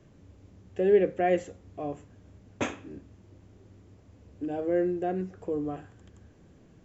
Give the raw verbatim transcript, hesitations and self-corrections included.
tell me the price of Navratan Korma